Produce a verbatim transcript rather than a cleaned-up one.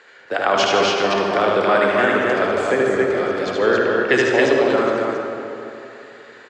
The outstretched arm of God, the mighty hand of God, the faith of God, His word, His hand of God.